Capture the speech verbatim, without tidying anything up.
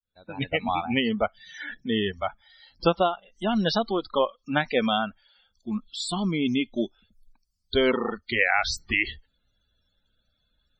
Käytä niitä maaleja. Niinpä, niinpä. Tota, Janne, satuitko näkemään, kun Sami Niku törkeästi